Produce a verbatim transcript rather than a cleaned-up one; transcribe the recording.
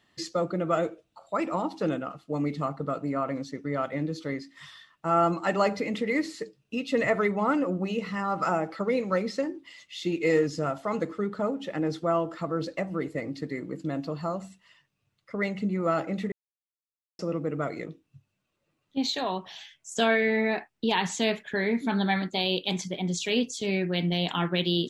spoken about quite often enough when we talk about the yachting and superyacht industries. Um, I'd like to introduce each and every one. We have uh, Karine Rayson. She is uh, from the Crew Coach and as well covers everything to do with mental health. Karine, can you uh, introduce a little bit about you? Yeah, sure. So, yeah, I serve crew from the moment they enter the industry to when they are ready